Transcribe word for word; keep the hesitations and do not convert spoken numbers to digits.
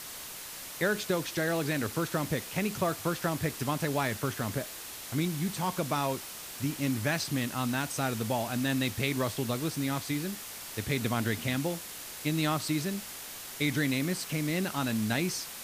Eric Stokes, Jair Alexander, first round pick. Kenny Clark, first round pick. Devontae Wyatt, first round pick. I mean, you talk about the investment on that side of the ball. And then they paid Russell Douglas in the offseason. They paid Devondre Campbell in the offseason. Adrian Amos came in on a nice